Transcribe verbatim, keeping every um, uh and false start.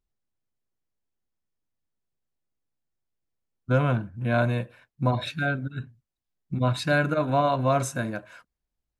Değil mi? Yani mahşerde mahşerde va varsa ya.